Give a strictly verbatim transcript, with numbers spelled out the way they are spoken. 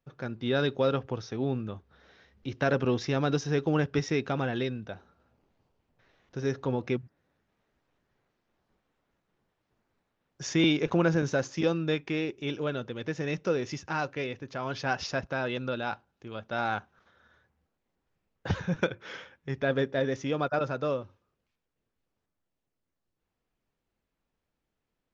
cantidad de cuadros por segundo. Y está reproducida mal, entonces es como una especie de cámara lenta. Entonces como que sí, es como una sensación de que, el, bueno, te metes en esto, de decís, ah, ok, este chabón ya, ya está viéndola, tipo, está, está, decidió matarlos a todos.